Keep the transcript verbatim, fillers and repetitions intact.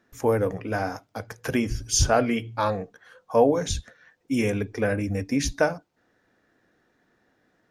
fueron la actriz Sally Ann Howes y el clarinetista